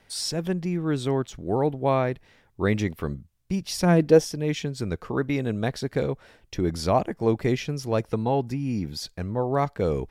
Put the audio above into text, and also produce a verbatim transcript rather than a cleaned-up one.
seventy resorts worldwide, ranging from beachside destinations in the Caribbean and Mexico to exotic locations like the Maldives and Morocco